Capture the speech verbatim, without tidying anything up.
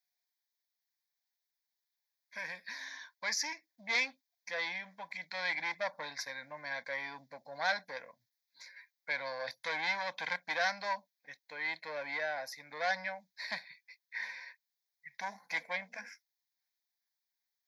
Pues sí, bien, caí un poquito de gripa, pues el sereno me ha caído un poco mal, pero, pero estoy vivo, estoy respirando, estoy todavía haciendo daño. ¿Y tú qué cuentas?